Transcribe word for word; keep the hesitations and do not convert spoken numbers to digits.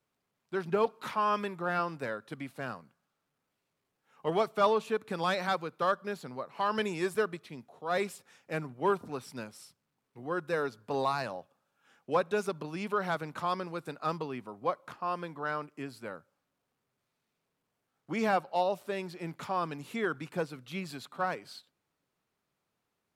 There's no common ground there to be found. Or what fellowship can light have with darkness, and what harmony is there between Christ and worthlessness? The word there is Belial. What does a believer have in common with an unbeliever? What common ground is there? We have all things in common here because of Jesus Christ.